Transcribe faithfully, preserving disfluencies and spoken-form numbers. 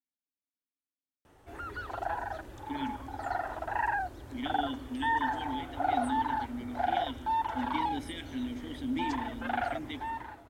Mirá vos, mirá vos, bueno, ahí también, ¿no? La tecnología metiéndose hasta en los shows en vivo, donde la gente